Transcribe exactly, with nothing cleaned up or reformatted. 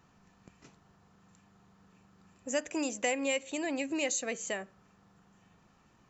заткнись дай мне афину не вмешивайся